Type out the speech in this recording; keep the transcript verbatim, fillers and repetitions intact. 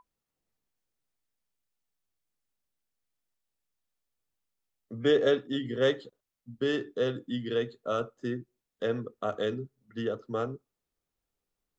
B L Y, B L Y A T M A N, Bliatman.